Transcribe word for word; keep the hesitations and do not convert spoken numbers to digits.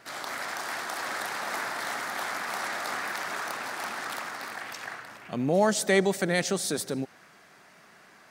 A more stable financial system